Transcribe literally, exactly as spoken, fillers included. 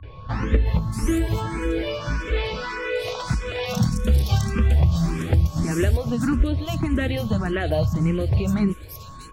Si hablamos de grupos legendarios de baladas, tenemos que mencionar